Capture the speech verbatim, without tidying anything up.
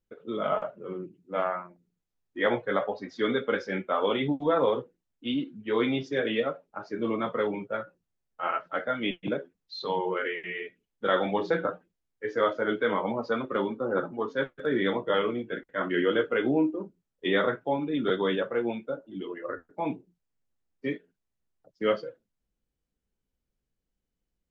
la, la, digamos que la posición de presentador y jugador, y yo iniciaría haciéndole una pregunta a, a Camila sobre Dragon Ball Z. Ese va a ser el tema. Vamos a hacernos preguntas de Dragon Ball Z y digamos que va a haber un intercambio. Yo le pregunto, ella responde y luego ella pregunta y luego yo respondo. ¿Sí? Así va a ser.